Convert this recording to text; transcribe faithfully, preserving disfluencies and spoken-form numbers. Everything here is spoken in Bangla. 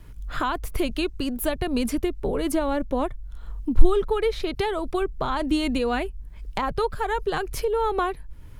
হাত থেকে পিৎজাটা মেঝেতে পড়ে যাওয়ার পর ভুল করে সেটার ওপর পা দিয়ে দেওয়ায় এত খারাপ লাগছিল আমার।